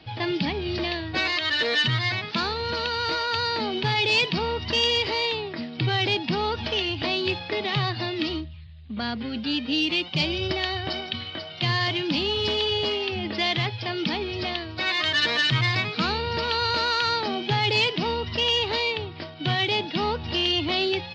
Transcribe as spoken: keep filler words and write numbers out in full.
संभलना, हाँ बड़े धोखे हैं, बड़े धोखे हैं इस राह में। बाबूजी धीरे चलना, प्यार में जरा संभलना, हाँ बड़े धोखे हैं, बड़े धोखे हैं इस